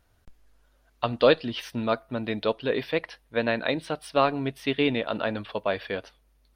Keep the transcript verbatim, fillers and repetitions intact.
Am deutlichsten merkt man den Doppler-Effekt, wenn ein Einsatzwagen mit Sirene an einem vorbeifährt.